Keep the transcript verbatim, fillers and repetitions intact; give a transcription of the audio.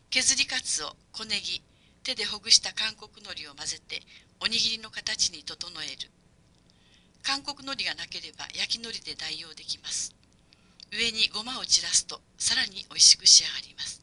削りかつお、小ネギ、手でほぐした韓国海苔を混ぜておにぎりの形に整える。韓国海苔がなければ焼き海苔で代用できます。上にごまを散らすとさらにおいしく仕上がります。